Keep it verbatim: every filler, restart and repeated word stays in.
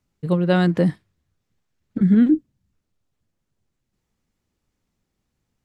completamente. Ujú.